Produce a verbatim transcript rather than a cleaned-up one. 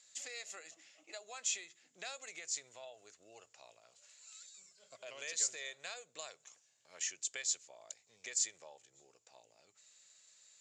Fair for, you know, once you... Nobody gets involved with water polo unless they're... No bloke, I should specify, mm. gets involved in water polo